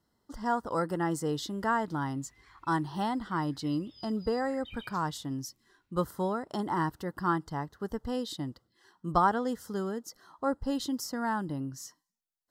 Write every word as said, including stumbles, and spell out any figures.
World Health Organization guidelines on hand hygiene and barrier precautions before and after contact with a patient, bodily fluids, or patient surroundings.